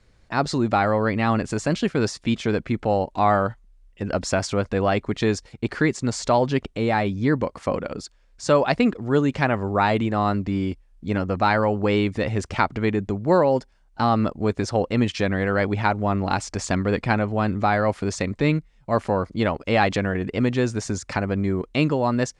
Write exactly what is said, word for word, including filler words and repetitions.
absolutely viral right now, and it's essentially for this feature that people are obsessed with, they like, which is it creates nostalgic A I yearbook photos. So I think really kind of riding on the, you know, the viral wave that has captivated the world um, with this whole image generator, right? We had one last December that kind of went viral for the same thing, or for, you know, A I generated images. This is kind of a new angle on this.